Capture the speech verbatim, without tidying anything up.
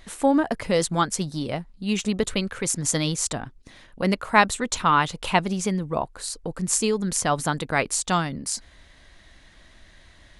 The former occurs once a year, usually between Christmas and Easter, when the crabs retire to cavities in the rocks or conceal themselves under great stones.